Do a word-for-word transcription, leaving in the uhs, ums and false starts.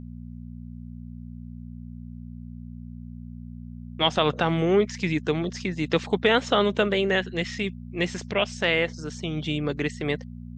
Nossa, ela tá muito esquisita, muito esquisita. Eu fico pensando também ne- nesse, nesses processos, assim, de emagrecimento.